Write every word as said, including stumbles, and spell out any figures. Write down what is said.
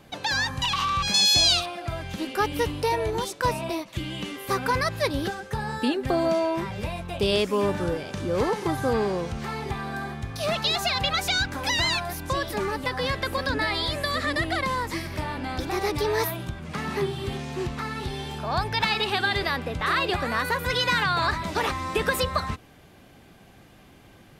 部活ってもしかして魚釣り？ピンポーン。堤防部へようこそ。救急車呼びましょう。スポーツ全くやったことないインドア派だから。いただきます。こんくらいでへばるなんて体力なさすぎだろ。ほらデコ尻尾。